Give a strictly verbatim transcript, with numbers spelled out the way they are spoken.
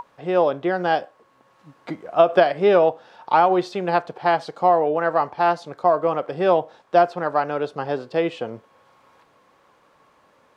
hill, and during that, up that hill, I always seem to have to pass a car. Well, whenever I'm passing a car going up the hill, that's whenever I notice my hesitation.